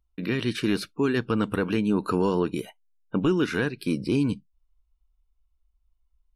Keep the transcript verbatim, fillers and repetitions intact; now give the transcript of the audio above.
шагали через поле по направлению к Волге. Был жаркий день.